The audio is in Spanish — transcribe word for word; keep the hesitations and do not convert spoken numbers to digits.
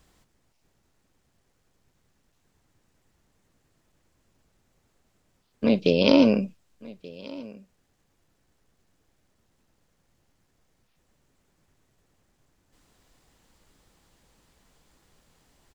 Muy bien, muy bien.